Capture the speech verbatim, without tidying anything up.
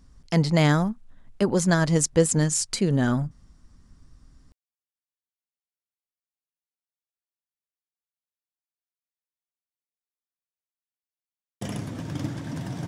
And now it was not his business to know.